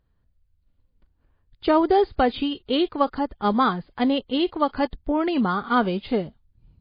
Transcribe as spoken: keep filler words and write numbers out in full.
ચૌદસ પછી એક વખત અમાસ અને એક વખત પૂર્ણિમા આવે છે.